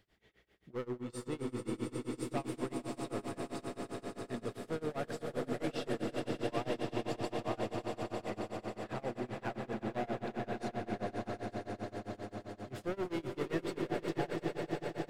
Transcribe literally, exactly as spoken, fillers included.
where we see the suffering servant and the full explanation of why Jesus died and how we have been loved as Christians. Before we get into that text,